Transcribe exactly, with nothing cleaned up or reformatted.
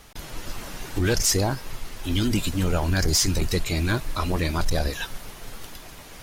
Ulertzea inondik inora onar ezin daitekeena amore ematea dela.